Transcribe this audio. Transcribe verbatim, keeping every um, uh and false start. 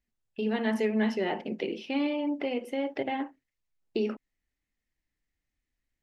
Iban a ser una ciudad inteligente, etcétera. Y